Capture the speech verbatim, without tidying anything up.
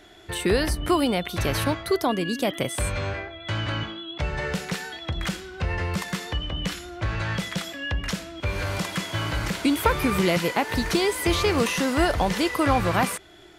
tueuse pour une application tout en délicatesse. Une fois que vous l'avez appliqué, séchez vos cheveux en décollant vos racines.